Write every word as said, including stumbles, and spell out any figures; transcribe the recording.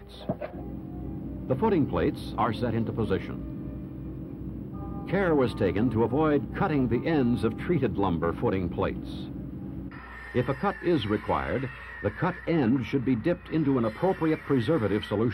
The footing plates are set into position. Care was taken to avoid cutting the ends of treated lumber footing plates. If a cut is required, the cut end should be dipped into an appropriate preservative solution.